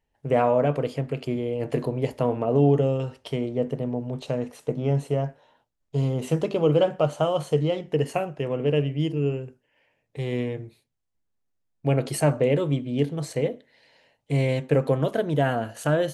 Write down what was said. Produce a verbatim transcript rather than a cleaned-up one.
de ahora, por ejemplo, que entre comillas estamos maduros, que ya tenemos mucha experiencia. Eh, siento que volver al pasado sería interesante, volver a vivir, eh, bueno, quizás ver o vivir, no sé, eh, pero con otra mirada, ¿sabes?